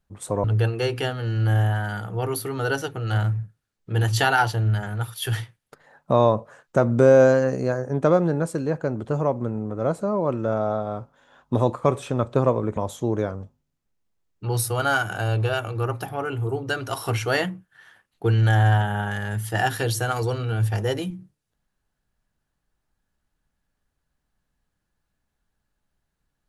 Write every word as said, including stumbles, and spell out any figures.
بصراحة. كان جاي كده من آه، بره سور المدرسة، كنا بنتشعلق عشان آه، ناخد شوية. اه. طب آه، يعني انت بقى من الناس اللي هي كانت بتهرب من المدرسة، ولا ما فكرتش انك تهرب قبل كده على السور يعني؟ بص، وانا آه، جا- جربت حوار الهروب ده متأخر شوية. كنا في آخر سنة أظن في إعدادي.